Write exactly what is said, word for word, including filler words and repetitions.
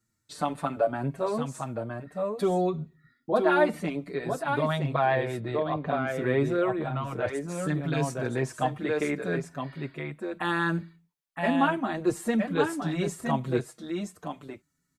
some fundamentals, some fundamentals to what to I think is what going think by is the going Occam's by razor, the you know, that's razor, simplest, you know, the least complicated, least complicated, and, and in my mind, the simplest, mind, least, the simplest least complicated.